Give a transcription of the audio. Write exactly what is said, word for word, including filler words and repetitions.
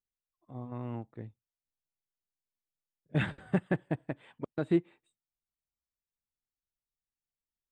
Ah, ok. Bueno, sí,